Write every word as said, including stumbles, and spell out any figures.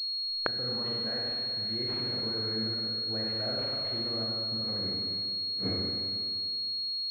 который может дать весь мировой рынок лайфстайл спортивного направления.